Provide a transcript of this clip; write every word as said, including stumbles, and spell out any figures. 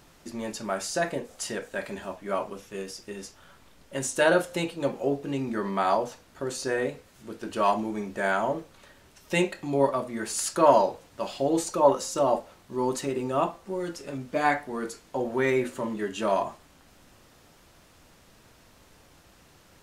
leads me into my second tip that can help you out with this is, instead of thinking of opening your mouth per se with the jaw moving down, think more of your skull, the whole skull itself, rotating upwards and backwards away from your jaw.